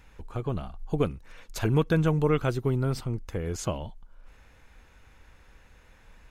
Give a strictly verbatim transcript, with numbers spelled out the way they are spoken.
하거나 혹은 잘못된 정보를 가지고 있는 상태에서